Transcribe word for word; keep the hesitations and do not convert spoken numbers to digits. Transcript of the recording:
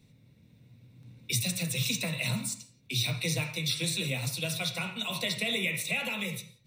Ist das tatsächlich dein Ernst? Ich habe gesagt, den Schlüssel her. Hast du das verstanden? Auf der Stelle jetzt. Her damit!